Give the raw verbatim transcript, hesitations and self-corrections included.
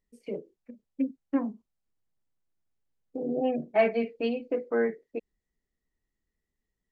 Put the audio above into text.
Sim, é difícil porque